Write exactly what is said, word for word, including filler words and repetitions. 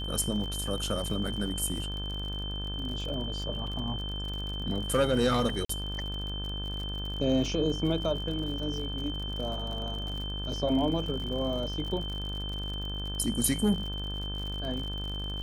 اصلا ما بتتفرجش على افلام اجنبي كتير؟ مش قوي الصراحة. ما بتتفرج على ايه عربي اصلا؟ آه، شو سمعت على الفيلم اللي نازل الجديد بتاع عصام عمر اللي هو سيكو. سيكو سيكو؟ ايوه.